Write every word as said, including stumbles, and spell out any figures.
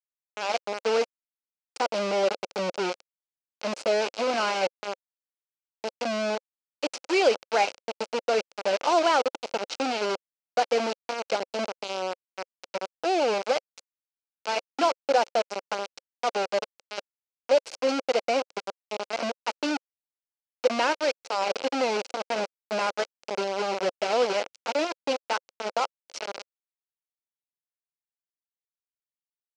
I enjoy something more different. And so you and I, I think, can, it's really great because we both go, oh wow, look at this opportunity, but then we do jump into things and, and oh, let's like, not put ourselves in some trouble, but let's swing for the fences. And I think the maverick side, even though sometimes mavericks can be really rebellious, I don't think that comes up to